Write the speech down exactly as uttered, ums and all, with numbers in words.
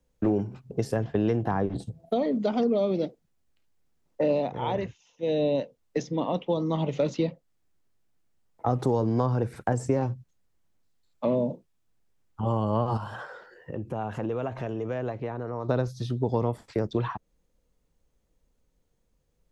علوم، اسأل في اللي انت عايزه. طيب ده حلو قوي ده. آه آه، عارف آه اسم أطول نهر في آسيا؟ أطول نهر في آسيا. اه. آه انت خلي بالك خلي بالك، يعني انا ما درستش جغرافيا طول